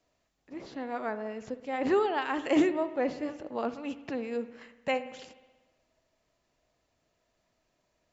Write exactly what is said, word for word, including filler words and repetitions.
Just shut up, Anna. It's okay. I don't want to ask any more questions about me to you. Thanks.